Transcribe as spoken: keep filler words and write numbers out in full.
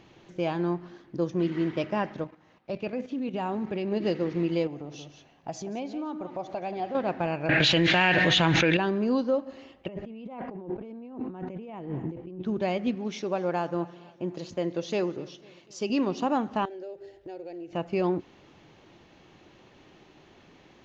este ano dos mil vinte e catro e que recibirá un premio de dous mil euros. Así mesmo, a proposta gañadora para representar o San Froilán miúdo recibirá como premio material de pintura e dibuixo valorado en trescentos euros. Seguimos avanzando na organización